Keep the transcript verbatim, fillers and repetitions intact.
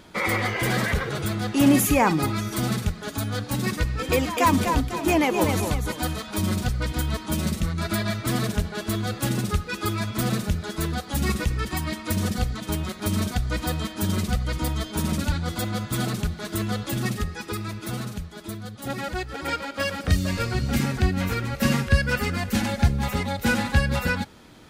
Iniciamos. El campo tiene voz.